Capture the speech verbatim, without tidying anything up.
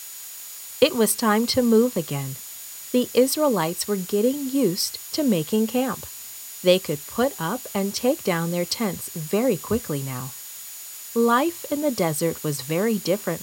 It was time to move again. The Israelites were getting used to making camp. They could put up and take down their tents very quickly now. Life in the desert was very different